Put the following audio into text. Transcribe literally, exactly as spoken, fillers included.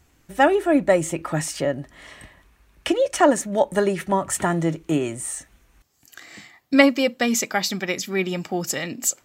Very, very basic question. Can you tell us what the Leaf Marque Standard is? Maybe a basic question, but it's really important.